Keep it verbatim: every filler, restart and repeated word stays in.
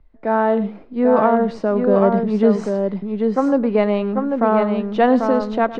God, you God, are so you good. Are you so just, good. You just from the beginning, from the from beginning, Genesis from chapter